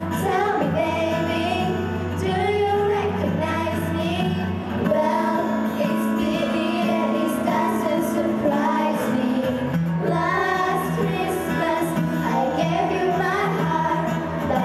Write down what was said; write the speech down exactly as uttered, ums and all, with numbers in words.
Tell me, baby, do you recognize me? Well, it's pity and it doesn't surprise me. Last Christmas, I gave you my